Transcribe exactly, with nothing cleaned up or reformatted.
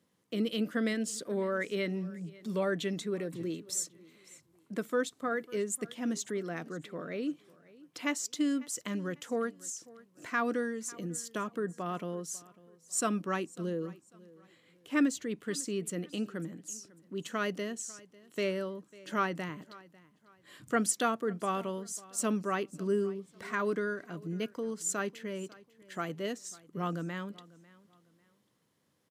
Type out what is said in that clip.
in increments or in large intuitive leaps. The first part is the chemistry laboratory. Test tubes and retorts, powders in stoppered bottles, some bright blue. Chemistry proceeds in increments. We try this, fail, try that. From stoppered bottles, some bright blue, powder of nickel citrate, try this, wrong amount.